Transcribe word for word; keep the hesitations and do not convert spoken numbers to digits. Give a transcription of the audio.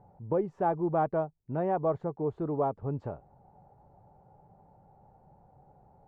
बैसागुबाट नयाँ वर्षको सुरुवात हुन्छ।